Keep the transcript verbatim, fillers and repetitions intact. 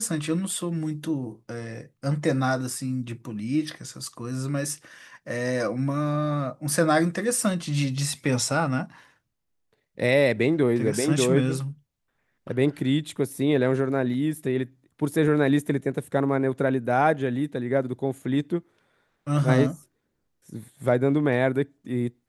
interessante. Eu não sou muito é, antenado assim de política, essas coisas, mas é uma, um cenário interessante de, de se pensar, né? É, é bem doido, é bem Interessante doido. mesmo. É bem crítico, assim. Ele é um jornalista e ele, por ser jornalista, ele tenta ficar numa neutralidade ali, tá ligado? Do conflito, Aham. mas vai dando merda e